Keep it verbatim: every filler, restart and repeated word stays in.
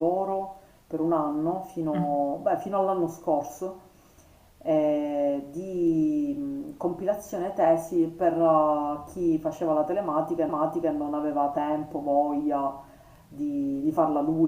lavoro per un anno, Mm. fino, beh, fino all'anno scorso, eh, di mh, compilazione tesi per eh, chi faceva la telematica telematica e non aveva tempo, voglia di, di farla lui